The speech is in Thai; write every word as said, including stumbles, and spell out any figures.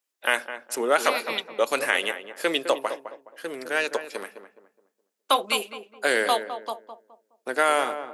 อ่ะสมมติว่าขับแล้วคนหายเงี้ยเครื่องบินตกป่ะเครื่องบินก็น่าจะตกใช่ไหมตกดิเออตกตกแล้วก็